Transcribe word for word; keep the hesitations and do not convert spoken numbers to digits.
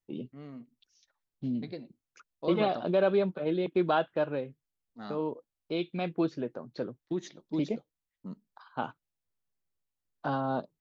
ये। हम्म। हम्म। ठीक है नहीं। और ठीक है, बताओ। अगर अभी हम पहले की बात कर रहे हैं हाँ तो एक मैं पूछ लेता हूँ, चलो। पूछ लो पूछ ठीक है। लो। हम्म। हाँ। आ,